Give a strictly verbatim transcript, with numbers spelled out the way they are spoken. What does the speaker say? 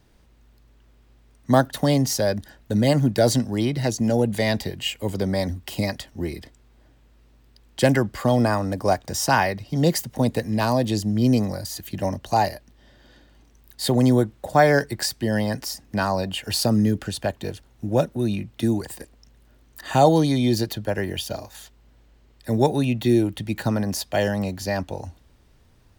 Mark Twain said, "The man who doesn't read has no advantage over the man who can't read." Gender pronoun neglect aside, he makes the point that knowledge is meaningless if you don't apply it. So when you acquire experience, knowledge, or some new perspective, what will you do with it? How will you use it to better yourself? And what will you do to become an inspiring example?